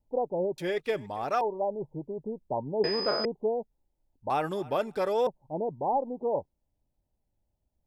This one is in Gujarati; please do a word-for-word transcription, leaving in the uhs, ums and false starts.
મિત્ર કહે છે કે મારા ઓરડાની સ્થિતિથી તમને શું તકલીફ છે? બારણું બંધ કરો અને બહાર નીકળો.